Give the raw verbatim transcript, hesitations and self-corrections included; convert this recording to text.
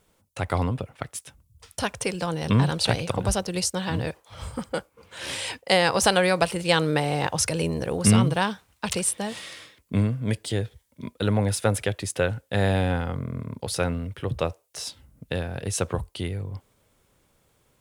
tacka honom för faktiskt. Tack till Daniel mm, Adams-Ray. Daniel. Hoppas att du lyssnar här mm. nu. eh, och sen har du jobbat lite grann med Oskar Lindros mm. och andra artister. Mm, mycket, eller många svenska artister. Eh, och sen plåtat eh, A$AP Rocky och